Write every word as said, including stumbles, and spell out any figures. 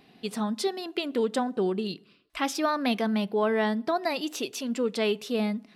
已从致命病毒中独立。他希望每个美国人都能一起庆祝这一天，